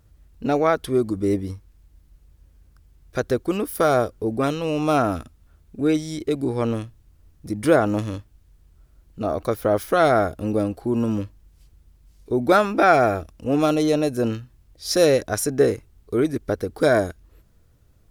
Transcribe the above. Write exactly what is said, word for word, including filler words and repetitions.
na wɔatow egu baabi. Pataku no fa oguan no nwoma a woeyi egu hɔ no dze duraa no ho, na ɔkɔfrafraa nguankuw no mu. Oguan ba a nwoma no yɛ ne dzen hyɛɛ ase dɛ oridzi pataku a